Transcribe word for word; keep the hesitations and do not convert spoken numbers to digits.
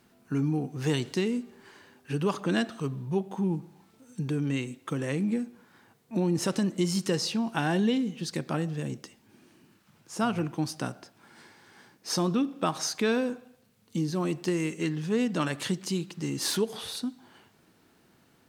le mot « vérité », je dois reconnaître que beaucoup de mes collègues ont une certaine hésitation à aller jusqu'à parler de vérité. Ça, je le constate. Sans doute parce qu'ils ont été élevés dans la critique des sources,